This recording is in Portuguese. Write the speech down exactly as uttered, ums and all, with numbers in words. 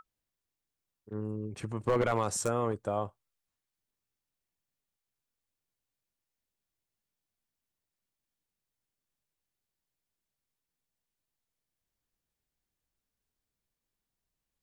Hum, tipo programação e tal.